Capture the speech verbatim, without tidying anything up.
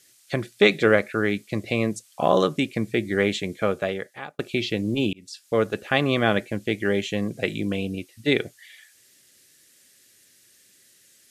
Config directory contains all of the configuration code that your application needs for the tiny amount of configuration that you may need to do.